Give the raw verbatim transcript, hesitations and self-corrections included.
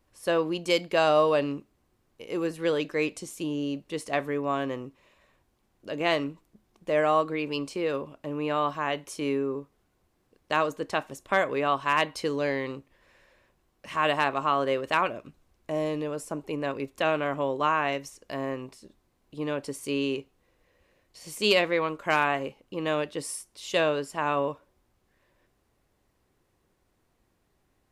So we did go, and it was really great to see just everyone. And again, they're all grieving too. And we all had to, that was the toughest part. We all had to learn how to have a holiday without him. And it was something that we've done our whole lives. And, you know, to see, to see everyone cry, you know, it just shows how